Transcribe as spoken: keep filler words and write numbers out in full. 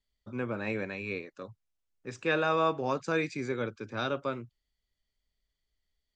आपने बनाई बनाई है ये तो। इसके अलावा बहुत सारी चीजें करते थे यार अपन।